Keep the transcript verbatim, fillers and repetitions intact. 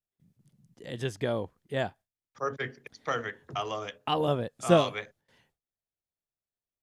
just go. Yeah. Perfect. It's perfect. I love it. I love it. So, oh,